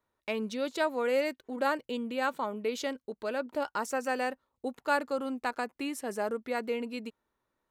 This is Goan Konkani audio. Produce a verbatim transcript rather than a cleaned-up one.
एनजीओच्या वळेरेंत उडाण इंडिया फाउंडेशन उपलब्ध आसा जाल्यार उपकार करून ताका तीस हजार रुपया देणगी दी.